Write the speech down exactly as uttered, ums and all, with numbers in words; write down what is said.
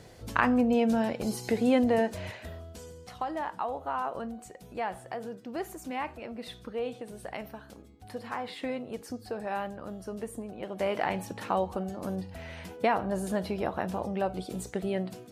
angenehme, inspirierende, tolle Aura und ja, also du wirst es merken im Gespräch, es ist einfach total schön, ihr zuzuhören und so ein bisschen in ihre Welt einzutauchen und ja, und das ist natürlich auch einfach unglaublich inspirierend.